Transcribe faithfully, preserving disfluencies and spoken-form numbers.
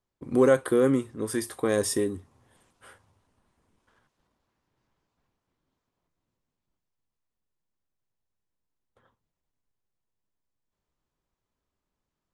Murakami, não sei se tu conhece ele.